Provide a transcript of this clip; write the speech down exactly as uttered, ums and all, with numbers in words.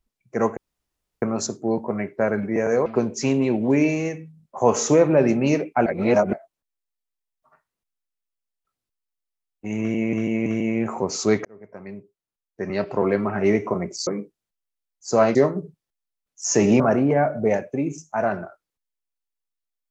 creo que no se pudo conectar el día de hoy. Continue with Josué Vladimir Algañera. Y Josué creo que también tenía problemas ahí de conexión. So, seguí María Beatriz Arana.